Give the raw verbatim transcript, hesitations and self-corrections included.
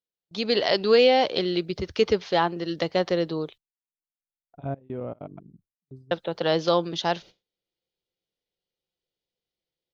جيب الأدوية اللي بتتكتب في عند الدكاترة دول ايوه بالظبط. بتوعة العظام، مش عارف.